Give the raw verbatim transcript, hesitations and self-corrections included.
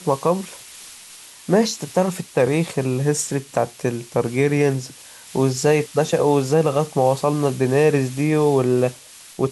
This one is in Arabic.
ما قبل. ماشي، انت بتعرف التاريخ الهيستوري بتاعت التارجيريانز، وازاي اتنشأوا، وازاي لغاية ما وصلنا لدينيريس دي وال...